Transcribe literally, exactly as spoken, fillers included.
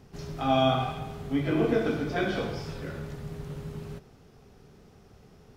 Uh, we can look at the potentials here.